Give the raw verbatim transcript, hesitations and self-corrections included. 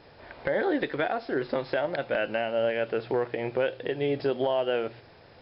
Apparently the capacitors don't sound that bad now that I got this working, but it needs a lot of